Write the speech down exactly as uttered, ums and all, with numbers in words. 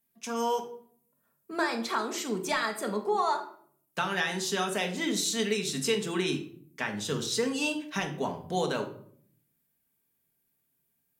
出。漫长暑假怎么过？当然是要在日式历史建筑里感受声音和广播的